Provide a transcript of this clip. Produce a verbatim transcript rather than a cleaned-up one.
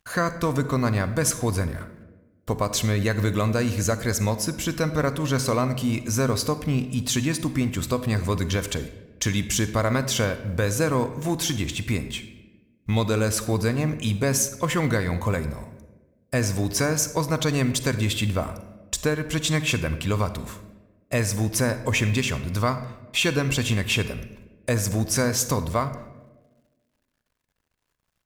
H to wykonania bez chłodzenia. Popatrzmy, jak wygląda ich zakres mocy przy temperaturze solanki zero stopni i trzydziestu pięciu stopniach wody grzewczej, czyli przy parametrze B zero W trzydzieści pięć. Modele z chłodzeniem i bez osiągają kolejno S W C z oznaczeniem czterdzieści dwa - cztery przecinek siedem kilowatów, S W C osiemdziesiąt dwa - siedem przecinek siedem, S W C sto dwa